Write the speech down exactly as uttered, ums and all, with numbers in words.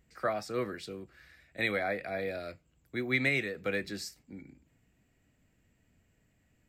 cross over. So anyway, I, I uh, we, we made it, but it just